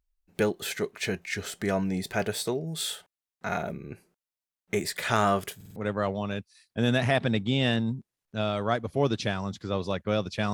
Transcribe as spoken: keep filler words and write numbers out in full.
built structure just beyond these pedestals. Um, it's carved whatever I wanted. And then that happened again uh, right before the challenge, because I was like, well, the challenge